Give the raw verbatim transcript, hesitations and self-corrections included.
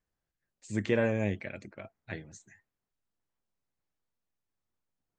続けられないからとかありますね。